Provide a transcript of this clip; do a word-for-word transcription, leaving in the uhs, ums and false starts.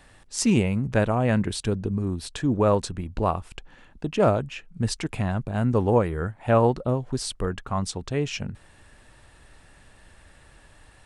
Seeing that I understood the moves too well to be bluffed, the judge, Mister Camp, and the lawyer held a whispered consultation.